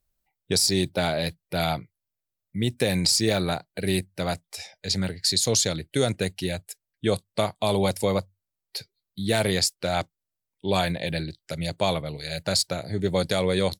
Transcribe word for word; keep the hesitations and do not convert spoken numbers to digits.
ja siitä, että miten siellä riittävät esimerkiksi sosiaalityöntekijät, jotta alueet voivat järjestää lain edellyttämiä palveluja. Ja tästä hyvinvointialueen